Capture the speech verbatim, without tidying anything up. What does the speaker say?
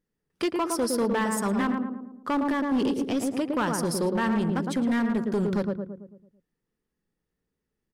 Kết quắc số số ba sáu năm, con K Q X S. Kết quả số số ba miền Bắc Trung Nam được tường thuật.